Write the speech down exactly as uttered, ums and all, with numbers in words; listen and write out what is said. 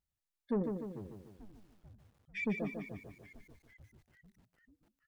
对，是的。